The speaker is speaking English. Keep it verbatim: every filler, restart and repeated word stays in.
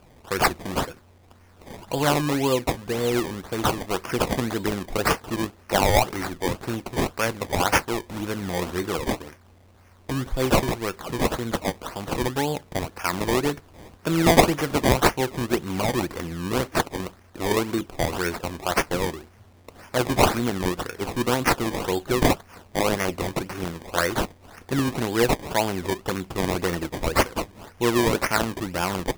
persecution. Around the world today, in places where Christians are being persecuted, God is working to spread the gospel even more vigorously. In places where Christians are comfortable and accommodated, the message of the gospel can get muddied and mixed in worldly pleasures and prosperity. As it's human nature, if we don't stay focused on an identity in Christ, then we can risk falling victim to an identity crisis, where we are trying to balance